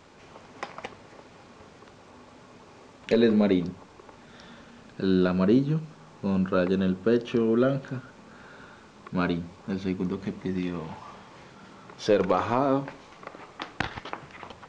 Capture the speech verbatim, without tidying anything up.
Él es marino. El amarillo, con raya en el pecho blanca, marino. El segundo que pidió ser bajado.